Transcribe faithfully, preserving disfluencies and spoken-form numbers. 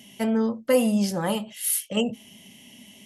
no país, não é? É